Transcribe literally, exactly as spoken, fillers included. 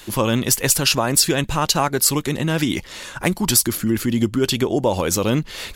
Uferin ist Esther Schweins für ein paar Tage zurück in N R W. Ein gutes Gefühl für die gebürtige Oberhäuserin.